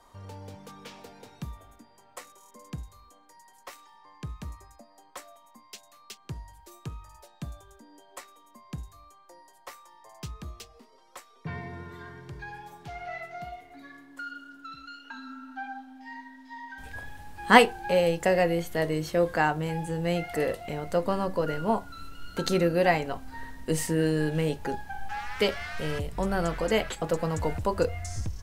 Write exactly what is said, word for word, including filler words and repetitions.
はい、えー、いかがでしたでしょうか。メンズメイク、えー、男の子でもできるぐらいの薄メイクで、えー、女の子で男の子っぽく